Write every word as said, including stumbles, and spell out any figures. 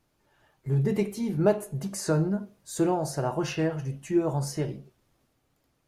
Le détective Matt Dixon se lance à la recherche du tueur en série.